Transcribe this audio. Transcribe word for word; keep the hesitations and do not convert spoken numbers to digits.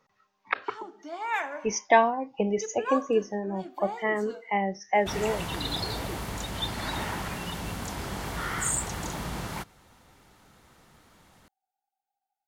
How dare! He starred in the second season of Gotham as Ezra.